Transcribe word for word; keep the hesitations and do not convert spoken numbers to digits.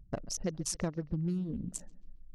Phipps had discovered the means